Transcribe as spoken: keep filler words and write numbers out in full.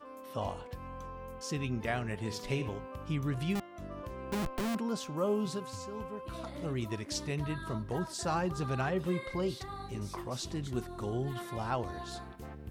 thought. Sitting down at his table, he reviewed endless rows of silver cutlery that extended from both sides of an ivory plate encrusted with gold flowers.